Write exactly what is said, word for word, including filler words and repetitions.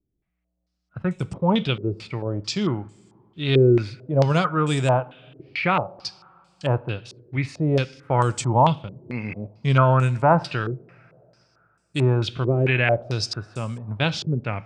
I think the point of this story, too, is, you know, we're not really that shocked at this. We see it far too often. Mm-hmm. You know, an investor is provided access to some investment opportunities